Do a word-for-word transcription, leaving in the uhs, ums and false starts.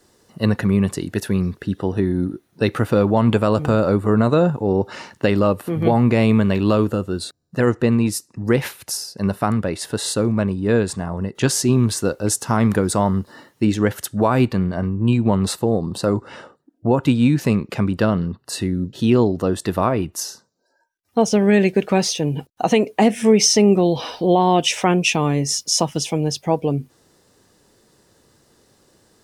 in the community between people who they prefer one developer mm-hmm. over another, or they love mm-hmm. one game and they loathe others. There have been these rifts in the fan base for so many years now, and it just seems that as time goes on, these rifts widen and new ones form. So what do you think can be done to heal those divides? That's a really good question. I think every single large franchise suffers from this problem.